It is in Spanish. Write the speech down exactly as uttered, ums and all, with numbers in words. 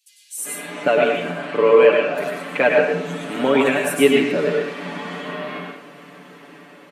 Sabina, Roberta, Catherine, Moira y Elizabeth.